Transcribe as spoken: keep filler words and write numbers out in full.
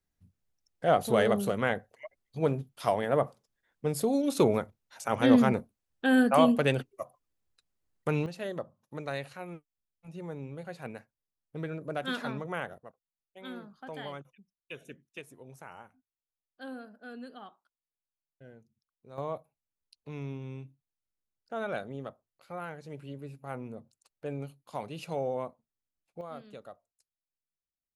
ก็แบบสวยแบบอืมสวยมากข้างบนเขาไงแล้วแบบมันสูงสูงอ่ะสามพัอืมนกว่าขั้นอ่ะเออแล้วจริงประเด็นคือแบบมันไม่ใช่แบบบันไดขั้นที่มันไม่ค่อยชันนะมันเป็นบันไดที่ชันอ่าอ่ามากๆอ่ะแบบแม่งอ่าเข้าใจตรงประมาณเจ็ดสิบเจ็ดสิบองศาอะเออเออนึกออกเออแล้วอืมก็นั่นแหละมีแบบข้างล่างก็จะมีพิพิธภัณฑ์แบบเป็นของที่โชว์พวอืมกเกี่ยวกับ